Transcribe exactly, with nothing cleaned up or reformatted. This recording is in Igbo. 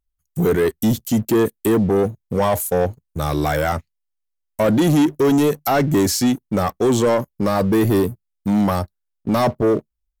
nwere ikike ịbụ nwaafọ n'ala ya. Ọ dịghị onye a ga-esi n'ụzọ na-adịghị mma napụ